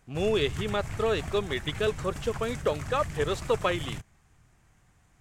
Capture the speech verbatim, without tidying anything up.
ମୁଁ ଏହି ମାତ୍ର ଏକ ମେଡିକାଲ ଖର୍ଚ୍ଚ ପାଇଁ ଟଙ୍କା ଫେରସ୍ତ ପାଇଲି।